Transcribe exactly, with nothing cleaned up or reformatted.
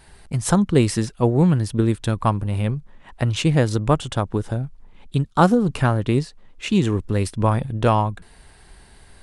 In some places, a woman is believed to accompany him, and she has a butter tub with her. In other localities, she is replaced by a dog.